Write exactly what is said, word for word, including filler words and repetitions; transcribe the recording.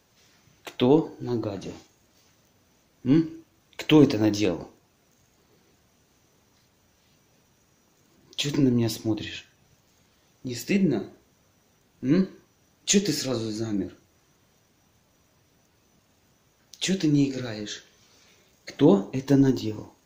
Кто нагадил? М? Кто это наделал? Чего ты на меня смотришь? Не стыдно? М? Чего ты сразу замер? Чего ты не играешь? Кто это наделал?